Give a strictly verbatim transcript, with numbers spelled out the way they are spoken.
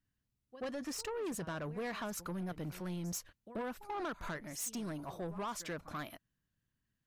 Whether the story is about a warehouse going up in flames or a former partner stealing a whole roster of clients,